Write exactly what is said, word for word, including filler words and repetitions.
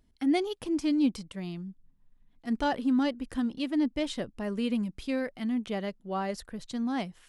And then he continued to dream, and thought he might become even a bishop by leading a pure, energetic, wise Christian life.